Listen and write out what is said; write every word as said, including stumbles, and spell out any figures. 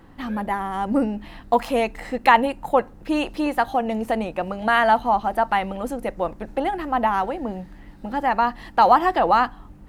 ธรรมดามึงโอเคคือการที่คนพี่พี่สักคนนึงสนิทกับมึงมากแล้วพอเขาจะไปมึงรู้สึกเจ็บปวดเป็นเรื่องธรรมดาเว้ยมึงมึงเข้าใจป่ะแต่ว่าถ้าเกิดว่า